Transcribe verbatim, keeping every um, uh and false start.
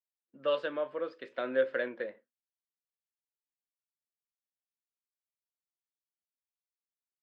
dos semáforos que están de frente.